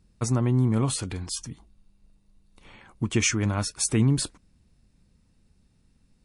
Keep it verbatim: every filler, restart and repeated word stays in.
a znamení milosrdenství. Utěšuje nás stejným způsobem